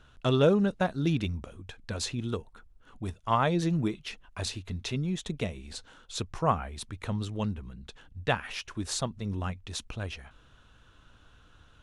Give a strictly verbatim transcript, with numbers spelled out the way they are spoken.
Alone at that leading boat does he look, with eyes in which, as he continues to gaze, surprise becomes wonderment, dashed with something like displeasure.